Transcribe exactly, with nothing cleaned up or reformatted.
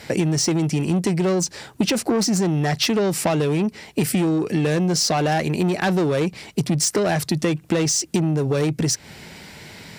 in the seventeen integrals, which of course is a natural following. If you learn the salah in any other way, it would still have to take place in the way prescribed.